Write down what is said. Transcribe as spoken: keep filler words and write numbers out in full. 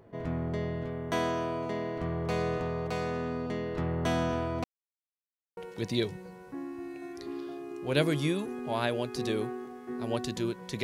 With you. Whatever you or I want to do, I want to do it together.